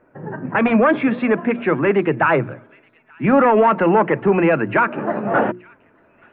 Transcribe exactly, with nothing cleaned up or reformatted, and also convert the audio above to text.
I mean, once you've seen a picture of Lady Godiva, you don't want to look at too many other jockeys.